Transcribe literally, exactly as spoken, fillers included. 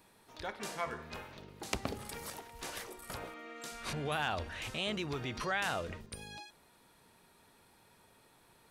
Duck and cover. Wow, Andy would be proud.